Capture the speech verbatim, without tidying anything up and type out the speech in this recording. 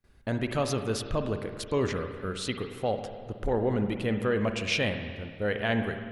And because of this public exposure of her secret fault, the poor woman became very much ashamed and very angry.